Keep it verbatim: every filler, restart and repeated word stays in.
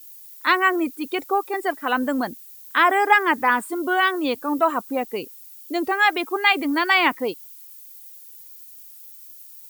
आं आंनि टिकेटखौ केन्सेल खालामदोंमोन आरो रांआ दासिमबो आंनि एकाउन्टाव हाबफैयाखै। नोंथाङा बेखौ नायदों ना नायाखै?